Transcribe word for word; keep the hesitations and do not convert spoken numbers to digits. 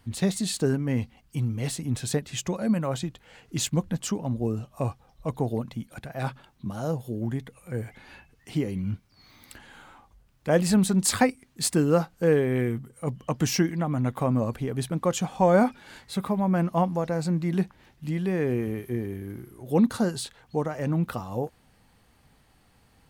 fantastisk sted med en masse interessant historie, men også et, et smukt naturområde at, at gå rundt i, og der er meget roligt øh, herinde. Der er ligesom sådan tre steder øh, at, at besøge, når man er kommet op her. Hvis man går til højre, så kommer man om, hvor der er sådan en lille, lille øh, rundkreds, hvor der er nogle grave.